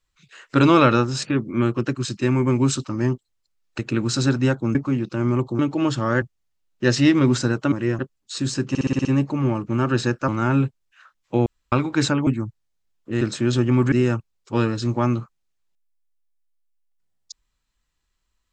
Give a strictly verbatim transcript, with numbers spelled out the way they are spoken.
Pero no, la verdad es que me doy cuenta que usted tiene muy buen gusto también, de que le gusta hacer día con rico y yo también me lo como como saber. Y así me gustaría también, María, si usted tiene, tiene como alguna receta personal o algo que es algo yo, el suyo se oye muy rico día o de vez en cuando.